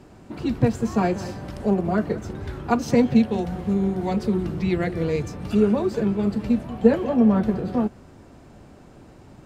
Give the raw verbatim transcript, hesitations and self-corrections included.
Keep pesticides on the market are the same people who want to deregulate G M Os and want to keep them on the market as well.